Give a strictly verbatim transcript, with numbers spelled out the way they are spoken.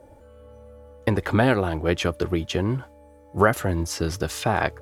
In the Khmer language of the region, references the fact